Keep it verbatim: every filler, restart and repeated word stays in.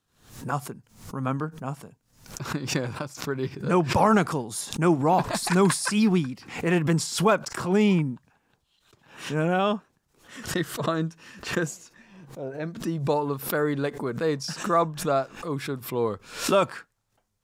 Nothing. Remember? Nothing. Yeah, that's pretty... That... No barnacles, no rocks, no seaweed. It had been swept clean. You know? They find just an empty bottle of fairy liquid. They had scrubbed that ocean floor. Look,